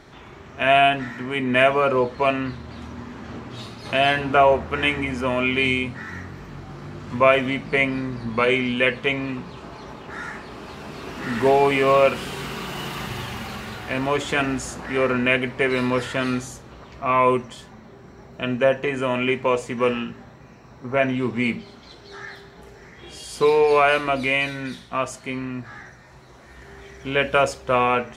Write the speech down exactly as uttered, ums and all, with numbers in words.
and we never open, and the opening is only by weeping, by letting go your emotions, your negative emotions out, and that is only possible when you weep. So I am again asking, let us start